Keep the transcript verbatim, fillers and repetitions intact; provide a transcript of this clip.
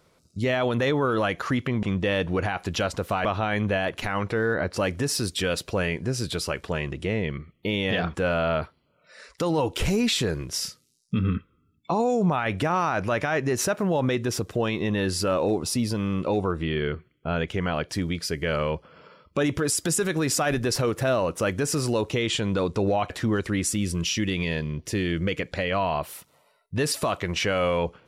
Yeah, when they were like creeping being dead would have to justify behind that counter. It's like, this is just playing. This is just like playing the game. And yeah. uh, the locations. Mm-hmm. Oh, my God. Like I did. Sepinwall made this a point in his uh, season overview uh, that came out like two weeks ago. But he specifically cited this hotel. It's like, this is a location to, to walk two or three seasons shooting in to make it pay off. This fucking show